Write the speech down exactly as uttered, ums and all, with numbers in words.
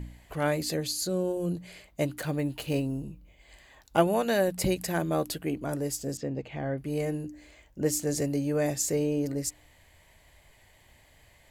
Christ, our soon and coming King. I want to take time out to greet my listeners in the Caribbean, listeners in the U S A, listeners